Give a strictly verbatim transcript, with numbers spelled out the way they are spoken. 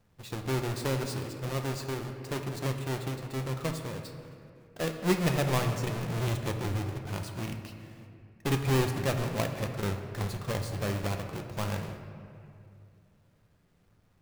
which is building services, and others who have taken as an opportunity to do their crosswords. Uh, reading the headlines in the newspaper over the past week, it appears the government white paper comes across a very radical plan.